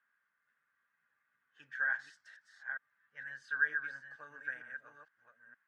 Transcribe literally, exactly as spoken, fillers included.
He dressed in his Arabian clothing.